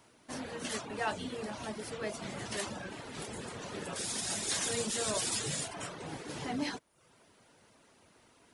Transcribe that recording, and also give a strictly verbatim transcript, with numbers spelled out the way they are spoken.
就是比较意义的话，就是未成年对同意，所以就还没有。